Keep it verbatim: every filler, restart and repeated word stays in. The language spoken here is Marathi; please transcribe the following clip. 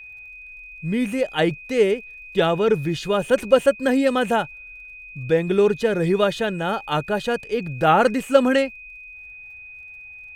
मी जे ऐकतेय त्यावर विश्वासच बसत नाहीये माझा! बेंगलोरच्या रहिवाशांना आकाशात एक दार दिसलं म्हणे!